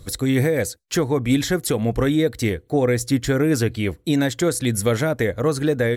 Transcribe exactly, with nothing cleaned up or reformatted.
Каховської ГЕС. Чого більше в цьому проєкті – користі чи ризиків? І на що слід зважати, розглядаючи